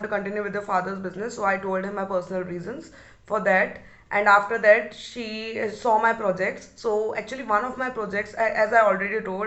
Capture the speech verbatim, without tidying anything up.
to continue with your father's business. So I told him my personal reasons for that. And after that, she saw my projects. So actually one of my projects, as I already told,